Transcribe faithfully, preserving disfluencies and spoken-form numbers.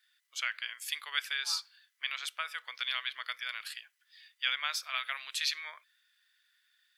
O sea que en cinco veces wow. menos espacio contenía la misma cantidad de energía. Y además alargaron muchísimo